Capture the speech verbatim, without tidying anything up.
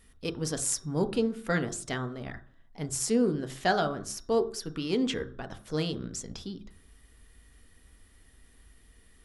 It was a smoking furnace down there, and soon the felloe and spokes would be injured by the flames and heat.